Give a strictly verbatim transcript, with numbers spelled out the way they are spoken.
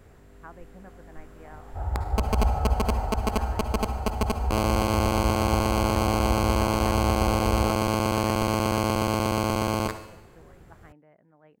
how they came up with an idea. Story behind it in the late